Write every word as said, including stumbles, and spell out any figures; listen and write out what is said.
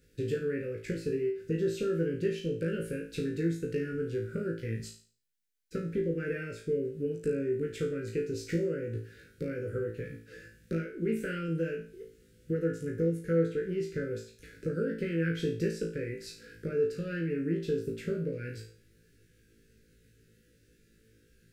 to generate electricity. They just serve an additional benefit to reduce the damage of hurricanes. Some people might ask, well, won't the wind turbines get destroyed by the hurricane? But we found that whether it's in the Gulf Coast or East Coast, the hurricane actually dissipates by the time it reaches the turbines.